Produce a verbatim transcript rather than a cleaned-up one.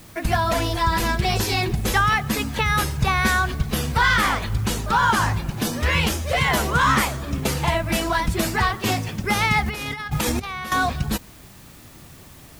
We're going on a mission. Start the countdown. Five, four, three, two, one. Everyone to rocket. Rev it up now.